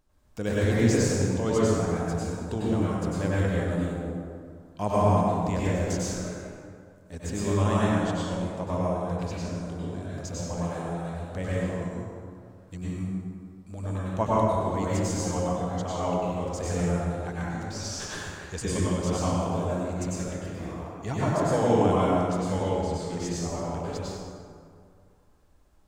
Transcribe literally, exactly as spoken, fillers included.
Telee itse sen toisen näet sen tunnemat leveyden avaamaan tieteessä. Että silloin aina, jos on tavallaan jotenkin sen tunne, että se oma elämä peiluu, niin mun on pakko itse omana kanssa auki, se elämä näkyvissä. Ja silloin me saadaan olla itsellekin. Ihan vaikka se kouluajan, se koulutus on viisi oppimista.